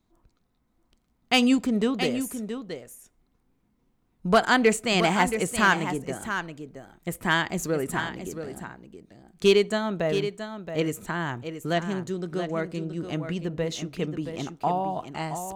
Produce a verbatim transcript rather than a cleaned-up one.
And you can do this. And you can do this. But understand but it has understand it's time it has, to get done. It's time to get done. It's time. It's really it's time, time to get It's really done. time to get done. Get it done, baby. Get it done, baby. It is time. It is Let time. him do the good Let work in you and be the best you can be in all aspects.